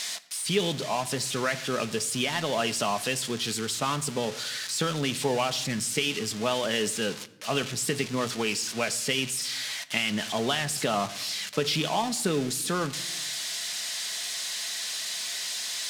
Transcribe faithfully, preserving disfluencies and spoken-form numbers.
field office director of the Seattle ICE office, which is responsible certainly for Washington State as well as the other Pacific Northwest West states and Alaska. But she also served